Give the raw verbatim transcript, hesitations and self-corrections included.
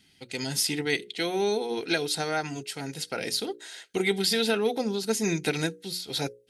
Lo que más sirve, yo la usaba mucho antes para eso, porque pues sí, o sea, luego cuando buscas en internet, pues, o sea,